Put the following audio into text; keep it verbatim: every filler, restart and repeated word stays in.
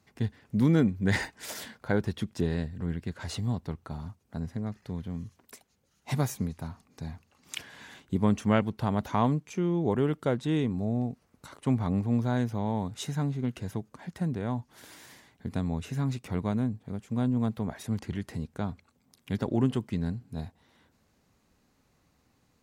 이렇게 눈은 네, 가요 대축제로 이렇게 가시면 어떨까라는 생각도 좀 해봤습니다. 네. 이번 주말부터 아마 다음 주 월요일까지 뭐 각종 방송사에서 시상식을 계속 할 텐데요. 일단 뭐 시상식 결과는 제가 중간중간 또 말씀을 드릴 테니까 일단 오른쪽 귀는 네.